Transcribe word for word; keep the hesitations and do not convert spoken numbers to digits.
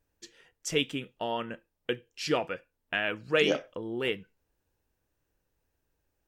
taking on a jobber, uh, Ray yep. Lynn.